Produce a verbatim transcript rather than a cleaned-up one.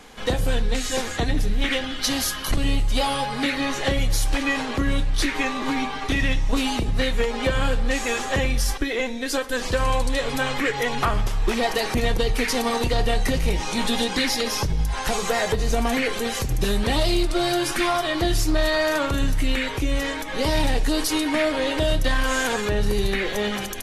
Definition and it's hidden. Just quit it, y'all niggas ain't spinning real chicken. We did it, we living. Y'all niggas ain't spitting. This off the dome, it's not written. Uh, we had that clean up the kitchen when we got done cooking. You do the dishes. Couple bad bitches on my hit list. The neighbors caught and the smell is kicking. Yeah, Gucci wearing the diamonds hitting.